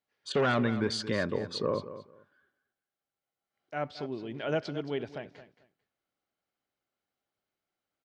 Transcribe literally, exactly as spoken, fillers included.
surrounding this scandal. So, absolutely, no, that's a good way to think.